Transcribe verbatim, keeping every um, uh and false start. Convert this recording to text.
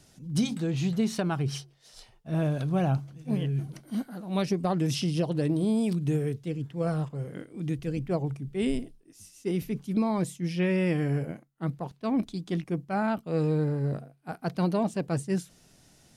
dit de Judée-Samarie. Euh, voilà. Oui. Euh... Alors moi, je parle de Cisjordanie ou de territoires euh, ou de territoires occupés. C'est effectivement un sujet euh, important qui, quelque part, euh, a, a tendance à passer